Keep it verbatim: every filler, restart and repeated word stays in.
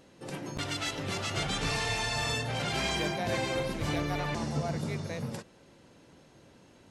Jaga Retro Sliga karena mau wargi drive